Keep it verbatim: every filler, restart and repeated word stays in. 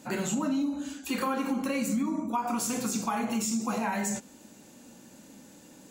apenas um aninho, ficam ali com três mil quatrocentos e quarenta e cinco reais.